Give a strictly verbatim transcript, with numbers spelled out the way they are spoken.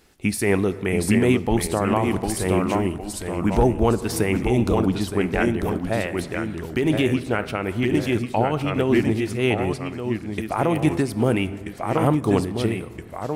He's saying, look, man, we may both start off with the same dreams. We both wanted the same end goal. We just went down different paths. Then again, he's not trying to hear this because all he knows in his head is, if I don't get this money, I'm going to jail.